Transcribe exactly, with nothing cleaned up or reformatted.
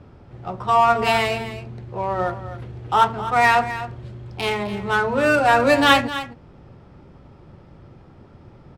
a card game or art and craft. And my real, I real nice